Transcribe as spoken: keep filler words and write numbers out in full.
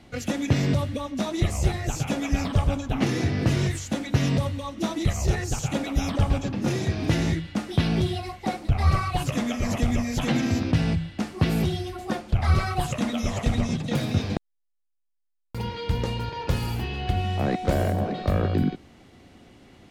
I back.